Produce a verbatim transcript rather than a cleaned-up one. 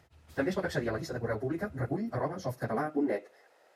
També es pot accedir a la llista de correu pública recull arroba softcatalà punt net.